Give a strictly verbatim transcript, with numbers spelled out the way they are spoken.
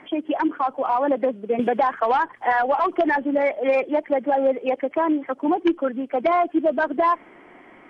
شێتی ئەم خاک و ئاوە لە دەست بدەن بەداخەوە و ئەو تەنازولە یەک لە دوای یەکەکانی حکوومەتی کوردی کە دایەتی بە بەغدا